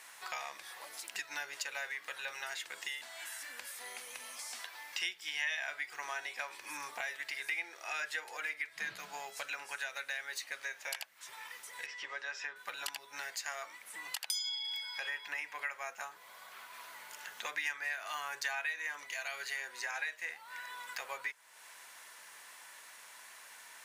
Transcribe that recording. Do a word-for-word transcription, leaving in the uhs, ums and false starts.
काम कितना भी चला अभी पल्लव नाशपाती ठीक ही है, अभी खुरमानी का प्राइस भी ठीक है, लेकिन जब ओले गिरते हैं तो वो पल्लम को ज़्यादा डैमेज कर देता है। इसकी वजह से पल्लम उतना अच्छा रेट नहीं पकड़ पाता। तो अभी हमें जा रहे थे, हम ग्यारह बजे अभी जा रहे थे, तब अभी